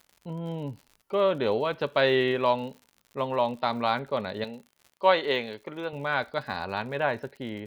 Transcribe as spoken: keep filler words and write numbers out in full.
อืมก็เดี๋ยวว่าจะไปลองลองลองตามร้านก่อนอะยังก้อยเองอะก็เรื่องมากก็หาร้านไม่ได้สักที